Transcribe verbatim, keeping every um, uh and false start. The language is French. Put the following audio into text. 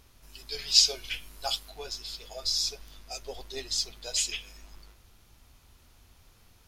Les demi-soldes narquois et féroces abordaient les soldats sévères.